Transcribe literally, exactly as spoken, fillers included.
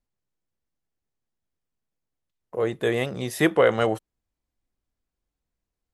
Oíste bien. Y sí, pues me gustó.